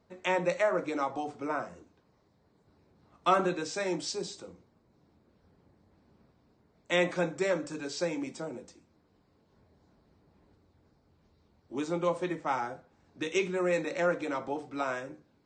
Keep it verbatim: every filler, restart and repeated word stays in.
and the arrogant are both blind under the same system and condemned to the same eternity. Wisdom door fifty-five. The ignorant and the arrogant are both blind